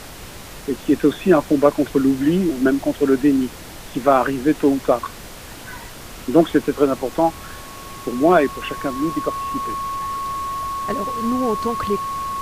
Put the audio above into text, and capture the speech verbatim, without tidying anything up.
et qui est aussi un combat contre l'oubli ou même contre le déni, qui va arriver tôt ou tard. Donc c'était très important pour moi et pour chacun de nous d'y participer. Alors nous, en tant que les